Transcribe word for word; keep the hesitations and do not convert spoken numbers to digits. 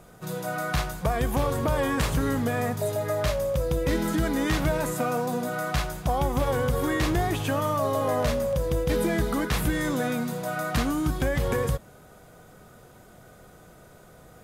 By voice, by instrument, it's universal. Over every nation, it's a good feeling to take this.